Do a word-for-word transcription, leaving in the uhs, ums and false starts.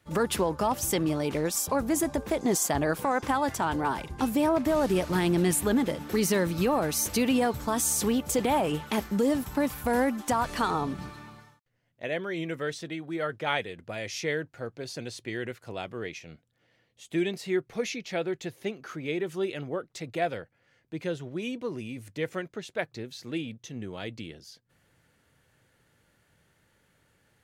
virtual golf simulators, or visit the fitness center for a Peloton ride. Availability at Langham is limited. Reserve your Studio Plus suite today at live preferred dot com. At Emory University, we are guided by a shared purpose and a spirit of collaboration. Students here push each other to think creatively and work together because we believe different perspectives lead to new ideas.